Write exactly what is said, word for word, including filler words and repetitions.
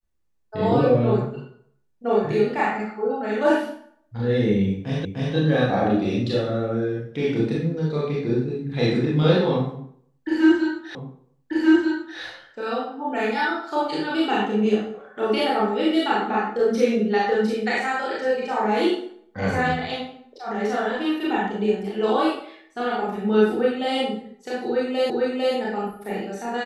Kiểu Rồi nổi uh, nổi tiếng cả cái khối hôm đấy luôn. này ấy, ấy tính ra tạo điều kiện cho cái cửa kính nó có cái cửa hay cửa kính mới đúng không? Trời ơi, hôm đấy nhá, không những là viết bản kiểm điểm, đầu tiên là còn phải viết viết bản bản tường trình, là tường trình tại sao tôi lại chơi cái trò đấy, tại sao À, em em trò đấy, sau đó là viết viết bản kiểm điểm nhận lỗi, xong là còn phải mời phụ huynh lên, xem phụ huynh lên phụ huynh lên là còn phải sao ta,